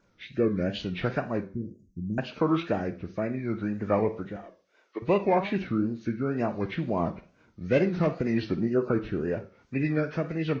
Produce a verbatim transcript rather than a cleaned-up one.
You should go next and check out my book, The Max Coder's Guide to Finding Your Dream Developer Job. The book walks you through figuring out what you want, vetting companies that meet your criteria, meeting that companies